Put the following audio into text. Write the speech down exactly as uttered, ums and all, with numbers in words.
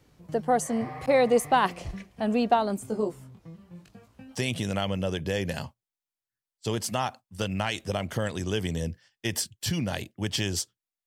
The person pare this back and rebalance the hoof. Thinking that I'm another day now. So it's not the night that I'm currently living in. It's tonight, which is